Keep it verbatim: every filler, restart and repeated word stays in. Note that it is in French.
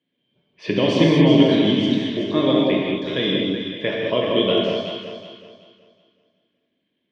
C'est dans ces moments de crise qu'il faut inventer, créer, faire preuve d'audace.